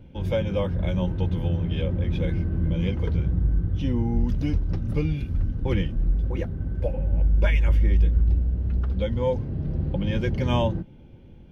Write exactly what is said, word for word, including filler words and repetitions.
Een fijne dag en dan tot de volgende keer. Ik zeg met een heel korte oh nee, oh ja, bijna vergeten. Duimpje omhoog, abonneer dit kanaal.